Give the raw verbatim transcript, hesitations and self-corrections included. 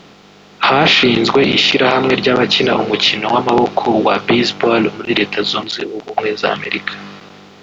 hashinzwe ishyirahamwe ry'abakina umukino w'amaboko wa Baseball muri Leta Zunze Ubumwe za Amerika